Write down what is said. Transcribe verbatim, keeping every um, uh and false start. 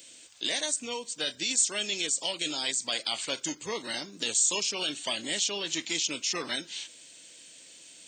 Let us note that this training is organized by AFLA two program, the social and financial education of children,